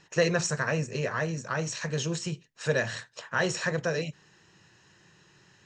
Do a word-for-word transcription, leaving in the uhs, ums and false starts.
تلاقي نفسك عايز ايه؟ عايز عايز حاجه جوسي فراخ، عايز حاجه بتاع ايه.